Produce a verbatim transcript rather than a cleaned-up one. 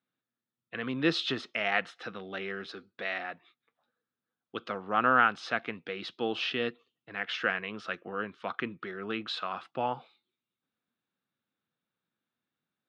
And I mean, this just adds to the layers of bad. With the runner on second base bullshit and extra innings like we're in fucking beer league softball.